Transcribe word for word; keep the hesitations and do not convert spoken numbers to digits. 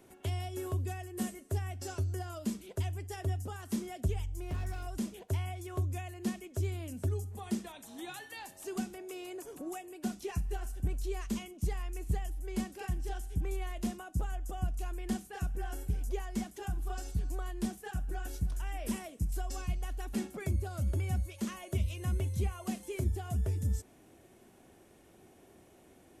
Hey, you girl in the tight up blouse. Every time you pass me, you get me aroused. Hey, you girl in the jeans. Look on that, y'all. See what me mean? When me go cactus, me can't enjoy myself, me unconscious. Me I them a pulp out, come in a stop loss. Girl, you come first, man, no stop rush. Hey, hey, so why that I fi print out? Me a fi hide it in a me car wet tint out.